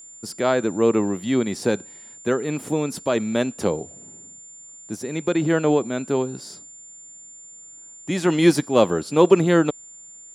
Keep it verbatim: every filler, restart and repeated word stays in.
this guy that wrote a review, and he said, they're influenced by Mento. Does anybody here know what Mento is? These are music lovers. Nobody here knows